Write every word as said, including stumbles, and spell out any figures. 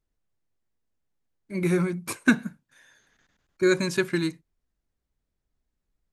جامد. كده اتنين صفر ليك.